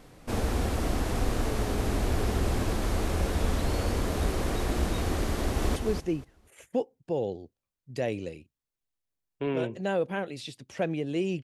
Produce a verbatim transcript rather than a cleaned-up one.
This was the Football Daily. Mm. But no, apparently it's just the Premier League